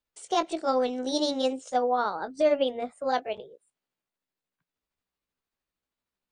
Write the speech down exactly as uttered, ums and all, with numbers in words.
skeptical when leaning against the wall, observing the celebrities.